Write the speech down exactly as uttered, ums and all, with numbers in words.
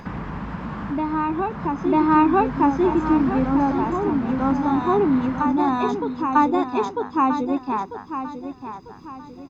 به هر حال کسی به هر حال کسی که تو بیرون هستن داستان‌ها رو می‌خونن، قدر عشق و تجربه کردن.